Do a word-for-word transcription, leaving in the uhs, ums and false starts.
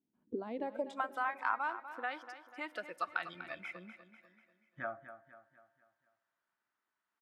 Leider könnte man sagen, aber vielleicht hilft das jetzt auch einigen Menschen. Ja, ja, ja, ja.